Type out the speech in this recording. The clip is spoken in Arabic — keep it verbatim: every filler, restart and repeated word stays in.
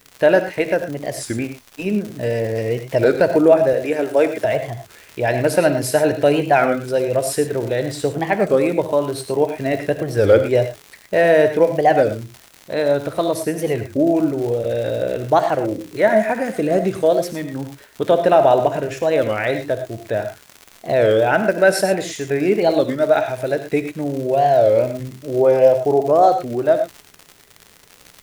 ثلاث حتت متقسمين. آه، التلاتة كل واحدة ليها الفايب بتاعتها. يعني مثلا الساحل الطيب ده عامل زي راس سدر والعين السخنة، حاجة طيبة خالص. تروح هناك تاكل زلابيا، آه، تروح بلبن، آه، تخلص تنزل البول والبحر و... يعني حاجة في الهادي خالص منه، وتقعد تلعب على البحر شوية مع عيلتك وبتاع. آه، عندك بقى الساحل الشرير، يلا بينا بقى حفلات تكنو و... وخروجات ولف